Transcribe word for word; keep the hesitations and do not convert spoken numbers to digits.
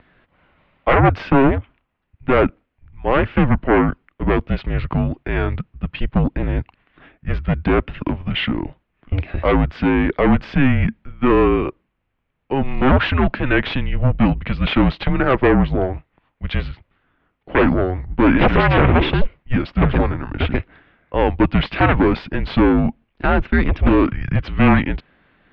I would say that my favorite part about this musical and the people in it is the depth of the show. Okay. I would say I would say the emotional connection you will build, because the show is two and a half hours long, which is quite long. But if there's ten of us, yes, there's one intermission. Okay. Um, but there's ten of us, and so oh, it's very intimate. The, it's very intimate.